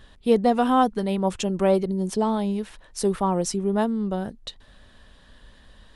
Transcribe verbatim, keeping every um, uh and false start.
He had never heard the name of John Braden in his life, so far as he remembered.